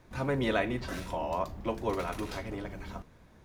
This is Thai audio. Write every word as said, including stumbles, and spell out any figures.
ถ้าไม่มีอะไรนี่ผมขอรบกวนเวลาลูกค้าแค่นี้แล้วกันนะครับ